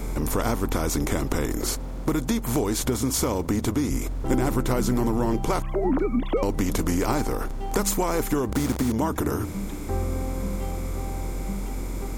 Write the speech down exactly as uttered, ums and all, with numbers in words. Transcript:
for advertising campaigns. But a deep voice doesn't sell B two B, and advertising on the wrong platform doesn't sell B two B either. That's why if you're a B two B marketer,